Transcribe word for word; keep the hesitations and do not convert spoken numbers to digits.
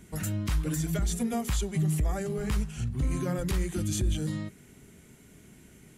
But is it fast enough so we can fly away? We gotta make a decision.